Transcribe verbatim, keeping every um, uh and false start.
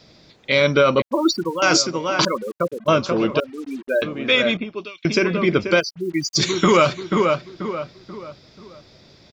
And um, opposed to the last, to the last, I don't know, a couple months where we've done movies that movies maybe that people don't consider to be the best movies to, uh, to, uh, to, uh, to, uh,